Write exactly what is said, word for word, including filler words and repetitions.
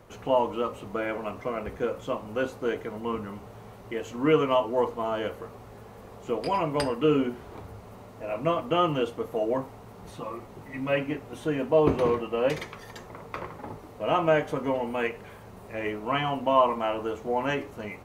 This clogs up so bad when I'm trying to cut something this thick in aluminum. It's really not worth my effort. So what I'm going to do, and I've not done this before, so you may get to see a bozo today, but I'm actually going to make a round bottom out of this one eighth inch.